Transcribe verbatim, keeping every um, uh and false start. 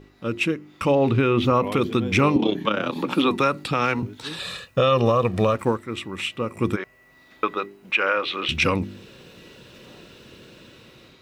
A chick called his outfit the Jungle Band because at that time uh, a lot of black orchestras were stuck with the idea that jazz is jungle.